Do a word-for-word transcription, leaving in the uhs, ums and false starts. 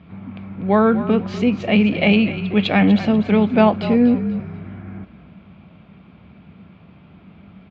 Word Book six eighty-eight, which I'm so thrilled about too.